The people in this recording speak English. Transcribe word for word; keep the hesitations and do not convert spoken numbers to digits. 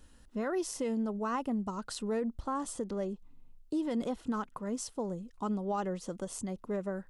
Very soon the wagon box rode placidly, even if not gracefully, on the waters of the Snake River.